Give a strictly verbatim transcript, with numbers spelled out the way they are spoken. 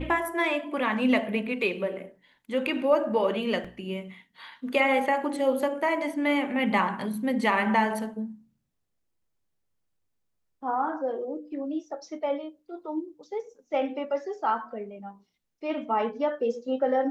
पास ना एक पुरानी लकड़ी की टेबल है जो कि बहुत बोरिंग लगती है। क्या ऐसा कुछ हो सकता है जिसमें मैं डाल उसमें जान डाल सकूं? हाँ जरूर, क्यों नहीं। सबसे पहले तो तुम उसे सैंड पेपर से साफ कर लेना। फिर व्हाइट या पेस्टल कलर